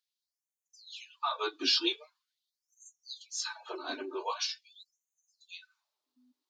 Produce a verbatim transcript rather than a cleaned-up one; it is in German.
Da wird beschrieben, dies hängt von einem Geräusch